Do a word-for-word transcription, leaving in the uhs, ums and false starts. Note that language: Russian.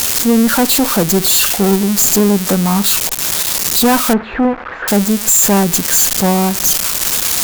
Я не хочу ходить в школу, сделать домашку. Я хочу сходить в садик, спать.